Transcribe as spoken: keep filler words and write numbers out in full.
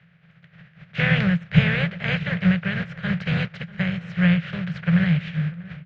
During this period, Asian immigrants continued to face racial discrimination.